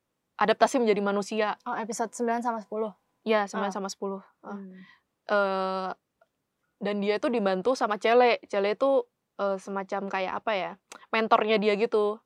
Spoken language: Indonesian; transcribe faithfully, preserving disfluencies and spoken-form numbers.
adaptasi menjadi manusia. Oh, episode sembilan sama sepuluh. Ya, sembilan oh. sama sepuluh. Hmm. Uh, dan dia itu dibantu sama Cele. Cele itu uh, semacam kayak apa ya? Mentornya dia gitu.